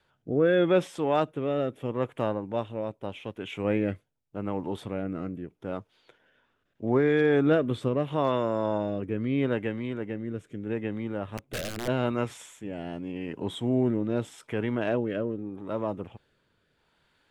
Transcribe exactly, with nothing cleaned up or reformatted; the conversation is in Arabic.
وبس، وقعدت بقى اتفرجت على البحر وقعدت على الشاطئ شوية، انا والاسرة يعني عندي وبتاع. ولا بصراحة جميلة جميلة جميلة، اسكندرية جميلة، حتى أهلها ناس يعني أصول وناس كريمة أوي أوي لأبعد الحدود.